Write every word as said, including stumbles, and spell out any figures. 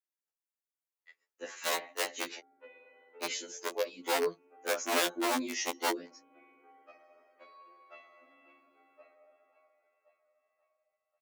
The fact that you can do patients the way you do does not mean you should do it.